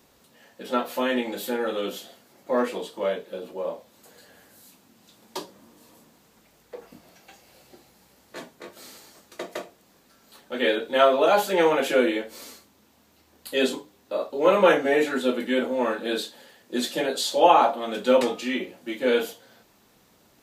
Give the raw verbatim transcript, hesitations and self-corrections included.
it's not finding the center of those partials quite as well. Okay, now the last thing I want to show you is uh, one of my measures of a good horn is is can it slot on the double G, because